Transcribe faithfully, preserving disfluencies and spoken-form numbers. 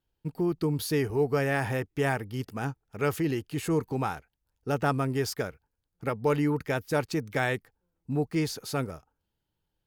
तुमको तुमसे हो गया है प्यार गीतमा रफीले किशोर कुमार, लता मङ्गेशकर र बलिउडका चर्चित गायक मुकेशसँग